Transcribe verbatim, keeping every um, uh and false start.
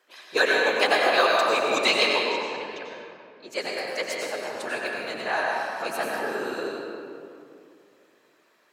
열일곱 개나 되며 저희 모두에게 먹히죠. 이제는 각자 집에서 단촐하게 보낸다. 더 이상 그